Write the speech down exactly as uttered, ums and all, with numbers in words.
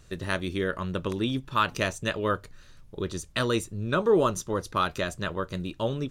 Good to have you here on the Believe Podcast Network, which is L A's number one sports podcast network and the only